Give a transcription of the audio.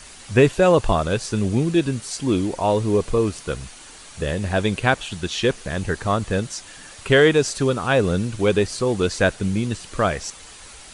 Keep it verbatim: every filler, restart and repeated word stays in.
They fell upon us, and wounded and slew all who opposed them. Then, having captured the ship and her contents, carried us to an island, where they sold us at the meanest price.